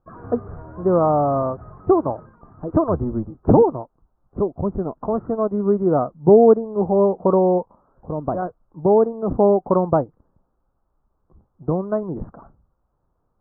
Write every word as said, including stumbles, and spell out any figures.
はい。では、今日の、はい、今日の ディーブイディー、今日の、今日、今週の、今週の ディーブイディー は、ボーリング・フォー・コロ、コロンバイン。ボーリング・フォー・コロンバイン。どんな意味ですか？